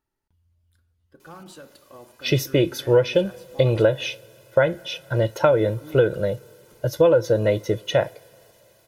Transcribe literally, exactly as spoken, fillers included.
She speaks Russian, English, French and Italian fluently, as well as her native Czech.